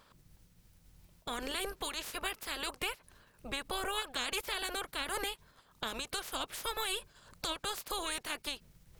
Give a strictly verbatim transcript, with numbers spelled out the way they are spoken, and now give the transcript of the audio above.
Online পরিষেবার চালকদের বেপরোয়া গাড়ি চালানোর কারণে আমি তো সব সময়ই তটস্থ হয়ে থাকি।